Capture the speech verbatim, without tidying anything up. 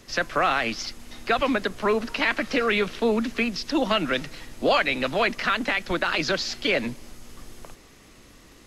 Surprise. Government-approved cafeteria food feeds two hundred. Warning, avoid contact with eyes or skin.